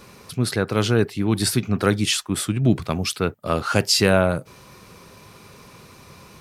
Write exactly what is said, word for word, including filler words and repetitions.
в смысле отражает его действительно трагическую судьбу, потому что хотя